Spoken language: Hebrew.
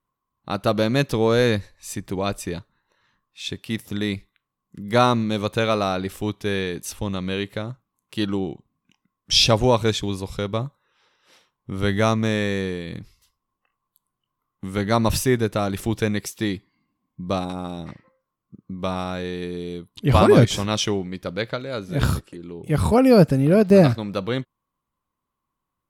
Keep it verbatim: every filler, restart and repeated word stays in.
אתה באמת רואה סיטואציה שכית לי גם מוותר על האליפות צפון אמריקה, כאילו שבוע אחרי שהוא זוכה בה, וגם וגם מפסיד את האליפות אן אקס טי בפעם הראשונה שהוא מתאבק עליה, זה כאילו... יכול להיות, אני לא יודע. אנחנו מדברים...